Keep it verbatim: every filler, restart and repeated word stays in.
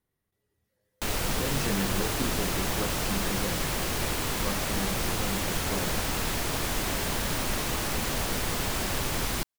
Benjamin repeated the question again, but in a tone of